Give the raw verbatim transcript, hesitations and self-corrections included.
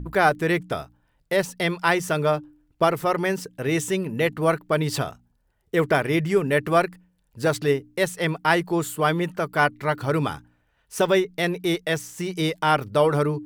का अतिरिक्त एसएमआईसँग performance racing network पनि छ, एउटा रेडियो नेटवर्क जसले एसएमआईको स्वामित्वका ट्रकहरूमा सबै एनएससिएआर दौडहरू